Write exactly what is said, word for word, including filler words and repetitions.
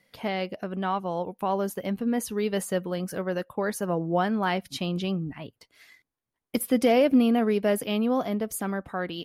keg of a novel follows the infamous Riva siblings over the course of a one life-changing night. It's the day of Nina Riva's annual end-of-summer party,